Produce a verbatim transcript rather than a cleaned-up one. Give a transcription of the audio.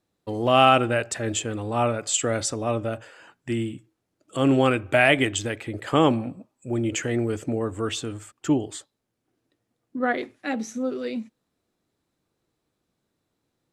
A lot of that tension, a lot of that stress, a lot of the the unwanted baggage that can come when you train with more aversive tools. Right, absolutely.